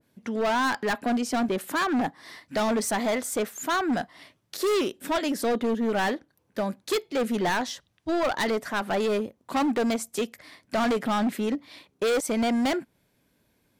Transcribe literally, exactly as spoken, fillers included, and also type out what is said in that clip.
Toi, la condition des femmes dans le Sahel, ces femmes qui font l'exode rural, donc quittent les villages pour aller travailler comme domestiques dans les grandes villes, et ce n'est même